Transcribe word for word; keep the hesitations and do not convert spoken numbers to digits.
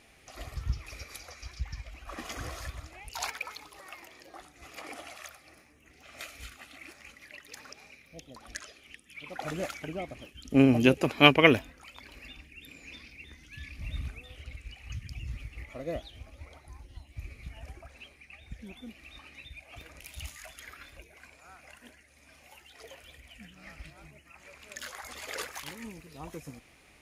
जत्तो हाँ पकड़ ले खड़ गया